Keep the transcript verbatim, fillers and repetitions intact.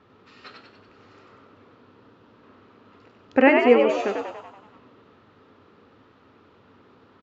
Про девушек.